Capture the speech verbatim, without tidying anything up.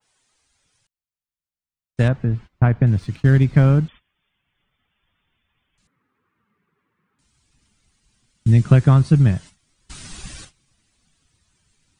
Step is type in the security code. And then click on Submit.